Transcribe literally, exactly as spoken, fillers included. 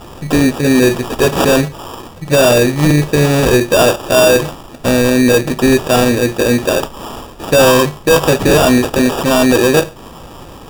the description. The user is outside, and the design is inside. So just like that, I'm just going to command it.